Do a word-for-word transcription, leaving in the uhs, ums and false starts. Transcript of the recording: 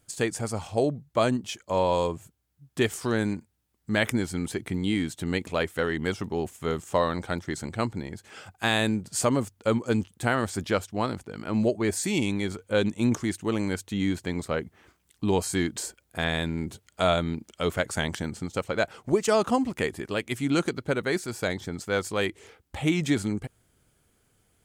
States has a whole bunch of different mechanisms it can use to make life very miserable for foreign countries and companies. And some of um, and tariffs are just one of them. And what we're seeing is an increased willingness to use things like lawsuits and um, OFAC sanctions and stuff like that, which are complicated. Like if you look at the PDVSA sanctions, there's like pages and pages